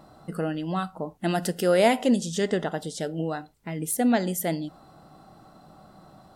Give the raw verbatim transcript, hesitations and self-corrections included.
mikononi mwako na matokeo yake ni chochote utakachochagua, alisema Lisa Nichols.